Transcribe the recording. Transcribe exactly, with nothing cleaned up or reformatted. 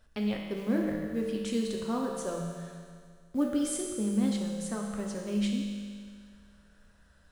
And yet the murder, if you choose to call it so, would be simply a measure of self-preservation.